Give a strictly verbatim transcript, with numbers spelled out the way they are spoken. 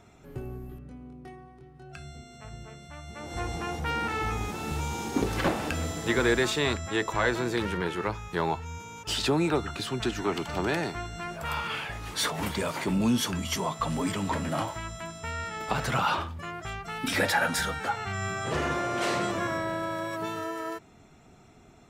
네가 내 대신 얘 과외 선생님 좀 해줘라, 영어. 기정이가 그렇게 손재주가 좋다며? 야, 서울대학교 문서 위조학과 뭐 이런 거구나. 아들아, 네가 자랑스럽다.